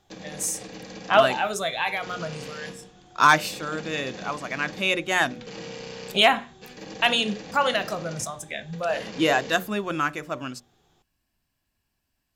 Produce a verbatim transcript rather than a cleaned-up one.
Yes. I, like, I was like, I got my money's worth. I sure did. I was like, and I'd pay it again. Yeah. I mean, probably not Club Renaissance again, but... Yeah, definitely would not get Club Renaissance.